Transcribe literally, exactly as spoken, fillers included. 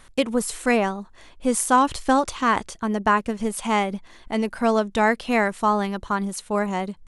It was frail, his soft felt hat on the back of his head, and the curl of dark hair falling upon his forehead.